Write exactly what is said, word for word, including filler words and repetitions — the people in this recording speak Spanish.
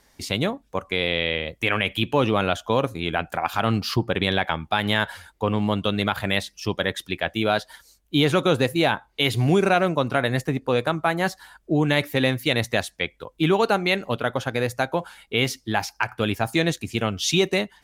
diseño, porque tiene un equipo, Joan Lascorz, y la, trabajaron súper bien la campaña, con un montón de imágenes súper explicativas. Y es lo que os decía, es muy raro encontrar en este tipo de campañas una excelencia en este aspecto. Y luego también, otra cosa que destaco es las actualizaciones, que hicieron siete,